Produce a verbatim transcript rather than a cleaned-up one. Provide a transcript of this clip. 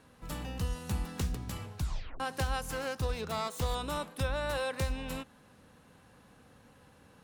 Атасы тойға сонып төрін